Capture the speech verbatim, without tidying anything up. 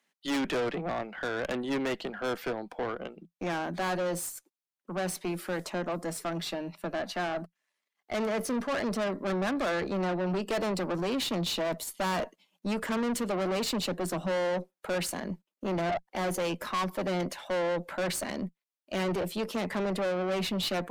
you doting on her and you making her feel important. Yeah, that is a recipe for total dysfunction for that job. And it's important to remember, you know, when we get into relationships, that you come into the relationship as a whole person, you know, as a confident whole person. And if you can't come into a relationship